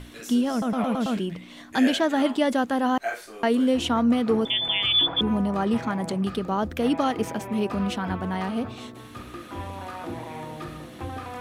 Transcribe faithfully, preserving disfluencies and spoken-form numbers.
की है और खरीद। अंदेशा जाहिर किया जाता रहा इसराइल ने शाम में दो होने वाली खाना जंगी के बाद कई बार इस असलहे को निशाना बनाया है।